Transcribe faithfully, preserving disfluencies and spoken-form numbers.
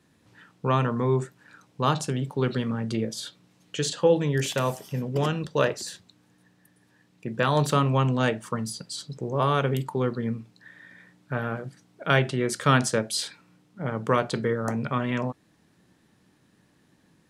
run or move. Lots of equilibrium ideas. Just holding yourself in one place. If you balance on one leg, for instance, there's a lot of equilibrium uh, ideas, concepts uh, brought to bear on, on analyzing.